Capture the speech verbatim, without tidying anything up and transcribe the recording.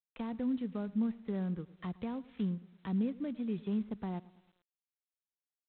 cada um de vós mostrando, até ao fim, a mesma diligência para